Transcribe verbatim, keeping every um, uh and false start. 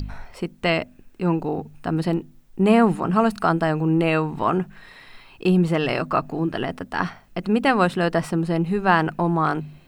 sitten jonkun tämmöisen neuvon? Haluaisitko antaa jonkun neuvon ihmiselle, joka kuuntelee tätä? Että miten voisi löytää semmoisen hyvän oman